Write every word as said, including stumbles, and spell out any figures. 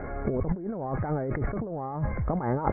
Ủa tao bị luôn hả? Ca nghị kiệt sức luôn hả? Các bạn ạ,